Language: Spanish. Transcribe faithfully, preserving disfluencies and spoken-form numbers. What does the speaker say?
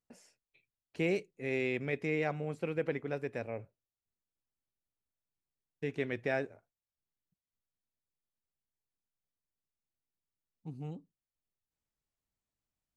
que eh, mete a monstruos de películas de terror. Sí, que mete a... Ujú.